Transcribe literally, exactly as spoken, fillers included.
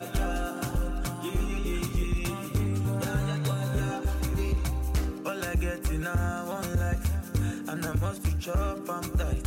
All I get in now, one life, and I must be chop, I'm tight.